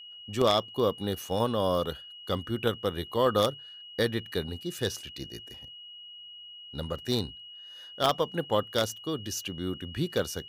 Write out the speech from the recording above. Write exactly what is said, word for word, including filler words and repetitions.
جو آپ کو اپنے فون اور کمپیوٹر پر ریکارڈ اور ایڈٹ کرنے کی فیسلٹی دیتے ہیں۔ نمبر تین، آپ اپنے پوڈ کاسٹ کو ڈسٹریبیوٹ بھی کر سکتے